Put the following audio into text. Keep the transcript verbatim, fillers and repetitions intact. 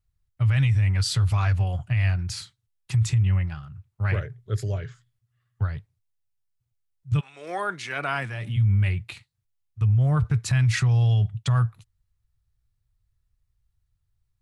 of anything is survival and continuing on, right? Right. It's life. Right. The more Jedi that you make, the more potential dark